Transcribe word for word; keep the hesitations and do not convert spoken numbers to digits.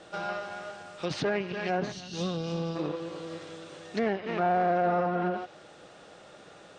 حسین است و نعمت